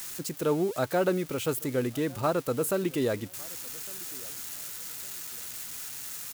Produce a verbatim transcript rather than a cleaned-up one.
ಚಿತ್ರವು ಅಕಾಡೆಮಿ ಪ್ರಶಸ್ತಿಗಳಿಗೆ ಭಾರತದ ಸಲ್ಲಿಕೆಯಾಗಿತ್ತು.